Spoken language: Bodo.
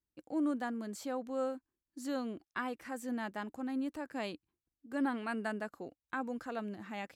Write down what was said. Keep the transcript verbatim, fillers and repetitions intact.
अनुदान मोनसेयावबो, जों आय खाजोना दानख'नायनि थाखाय गोनां मानदान्दाखौ आबुं खालामनो हायाखै।